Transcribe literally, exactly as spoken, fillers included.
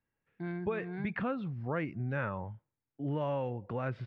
Mm-hmm. But because right now, low glasses